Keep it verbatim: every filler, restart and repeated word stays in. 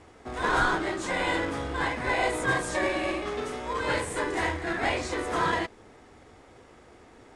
Come and trim my Christmas tree with some decorations.